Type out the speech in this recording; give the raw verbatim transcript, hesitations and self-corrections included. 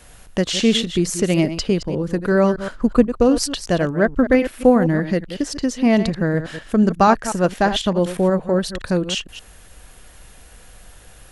that she should be sitting at table with a girl who could boast that a reprobate foreigner had kissed his hand to her from the box of a fashionable four-horsed coach.